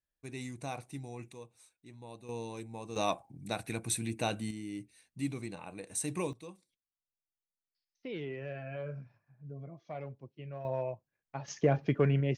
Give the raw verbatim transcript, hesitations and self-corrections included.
Puoi aiutarti molto in modo, in modo da darti la possibilità di, di indovinarle. Sei pronto? Sì, eh, dovrò fare un pochino a schiaffi con i miei